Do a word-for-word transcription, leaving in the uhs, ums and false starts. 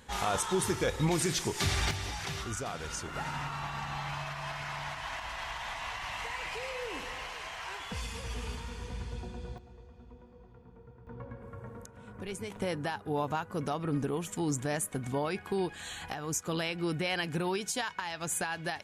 A spustite muzičku zavesu. Priznajte da u ovako dobrom društvu uz dvesta dvojku, evo uz kolegu Dejana Grujića, a evo sada